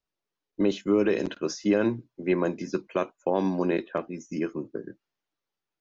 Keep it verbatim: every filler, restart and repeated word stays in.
Mich würde interessieren, wie man diese Plattform monetarisieren will.